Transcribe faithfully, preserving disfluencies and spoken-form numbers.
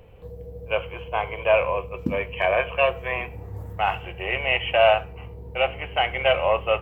ترافیک سنگین در آزادگاه کرج قزوین، محدوده میشهر، ترافیک سنگین در آزاد